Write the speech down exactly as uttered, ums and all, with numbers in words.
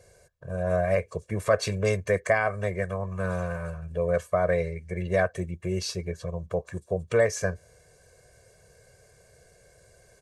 eh, ecco, più facilmente carne che non eh, dover fare grigliate di pesce che sono un po' più complesse.